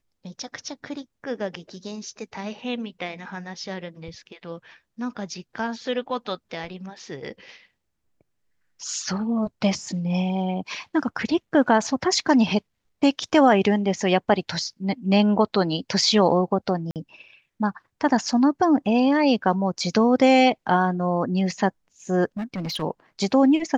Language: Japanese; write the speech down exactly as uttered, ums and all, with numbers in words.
めちゃくちゃクリックが激減して大変みたいな話あるんですけど、なんか実感することってあります？そうですね。なんかクリックが、そう、確かに減ってきてはいるんですよ。やっぱり年、ね年ごとに、年を追うごとに。まあ、ただその分 エーアイ がもう自動で、あの、入札、なんて言うんでしょう。自動入札